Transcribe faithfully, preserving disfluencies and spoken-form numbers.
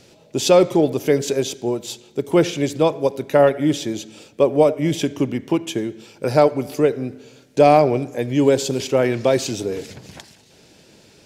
The so-called defence exports, the question is not what the current use is, but what use it could be put to and how it would threaten Darwin and U S and Australian bases there.